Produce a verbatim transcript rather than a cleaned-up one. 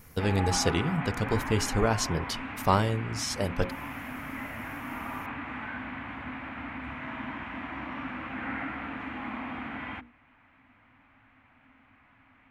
Living in the city, the couple faced harassment, fines, and pot-